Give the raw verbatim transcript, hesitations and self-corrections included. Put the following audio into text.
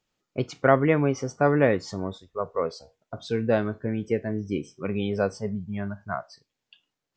Эти проблемы и составляют саму суть вопросов, обсуждаемых Комитетом здесь, в Организации Объединенных Наций.